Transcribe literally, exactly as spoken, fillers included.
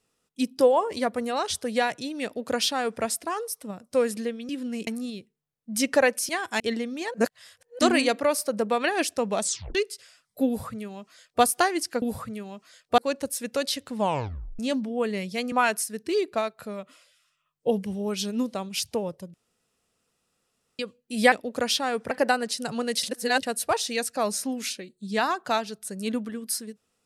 И то я поняла, что я ими украшаю пространство, то есть для меня они декоративные, а элементы, которые mm-hmm. я просто добавляю, чтобы осветить кухню, поставить как кухню, какой-то цветочек вау. Не более. Я не маю цветы как, о боже, ну там что-то. И я украшаю, когда начина... мы начали с Пашей, я сказала, слушай, я, кажется, не люблю цветы.